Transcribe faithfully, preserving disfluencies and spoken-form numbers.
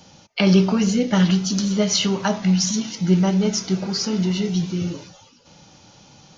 Elle est causée par l'utilisation abusive des manettes de consoles de jeux vidéo.